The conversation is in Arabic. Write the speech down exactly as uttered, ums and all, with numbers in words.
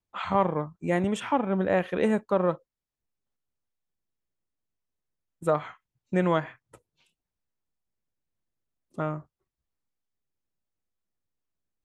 حارة يعني مش حر من الآخر، إيه هي القارة؟ صح. اتنين واحد. اه.